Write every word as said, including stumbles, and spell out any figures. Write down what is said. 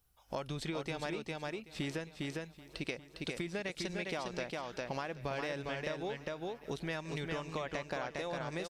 और दूसरी होती है हमारी होती है हमारी फ्यूजन फ्यूजन ठीक है ठीक है। फ्यूजन रिएक्शन में क्या होता है क्या होता है हमारे बड़े एलिमेंट है वो वो उसमें हम न्यूट्रॉन को अटैक कराते हैं और हमें